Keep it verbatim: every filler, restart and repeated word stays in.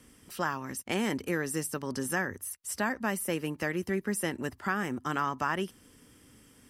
flowers, and irresistible desserts. Start by saving thirty-three percent with Prime on all body